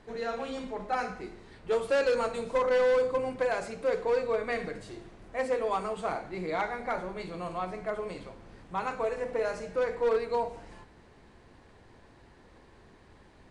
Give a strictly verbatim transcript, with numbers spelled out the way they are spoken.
Seguridad muy importante. Yo a ustedes les mandé un correo hoy con un pedacito de código de membership. Ese lo van a usar. Dije, hagan caso omiso. No, no hacen caso omiso. Van a coger ese pedacito de código